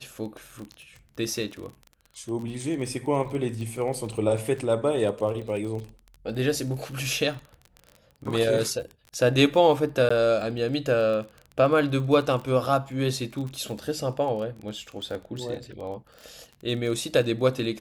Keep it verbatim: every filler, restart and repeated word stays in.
il faut que, faut que tu t'essaies, tu vois. Je suis obligé, mais c'est quoi un peu les différences entre la fête là-bas et à Paris, par exemple? Bah, déjà, c'est beaucoup plus cher. Mais euh, Ok. ça, ça dépend, en fait, t'as- à Miami, t'as pas mal de boîtes un peu rap U S et tout qui sont très sympas en vrai. Moi, je trouve ça cool, c'est Ouais. c'est marrant. Et mais aussi, t'as des boîtes électroniques.